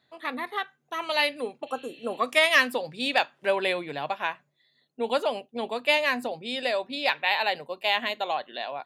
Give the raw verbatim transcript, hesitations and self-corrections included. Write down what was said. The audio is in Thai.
ต้องทัน ถ้า ถ้าทำอะไรหนู ปกติหนูก็แก้งานส่งพี่แบบเร็ว ๆ อยู่แล้วเปล่าคะ? หนูก็ส่ง หนูก็แก้งานส่งพี่เร็ว พี่อยากได้อะไรหนูก็แก้ให้ตลอดอยู่แล้วอะ